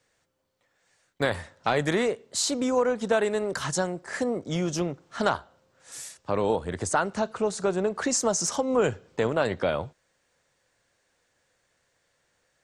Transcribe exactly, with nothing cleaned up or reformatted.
네, 아이들이 십이월을 기다리는 가장 큰 이유 중 하나, 바로 이렇게 산타클로스가 주는 크리스마스 선물 때문 아닐까요?